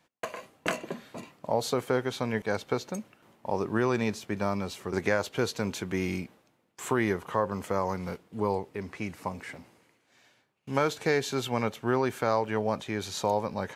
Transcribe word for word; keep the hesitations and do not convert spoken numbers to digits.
Also focus on your gas piston. All that really needs to be done is for the gas piston to be free of carbon fouling that will impede function. In most cases, when it's really fouled, you'll want to use a solvent like